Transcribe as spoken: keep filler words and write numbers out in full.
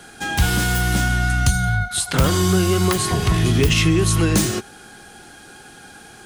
Странные мысли, вещи ясны.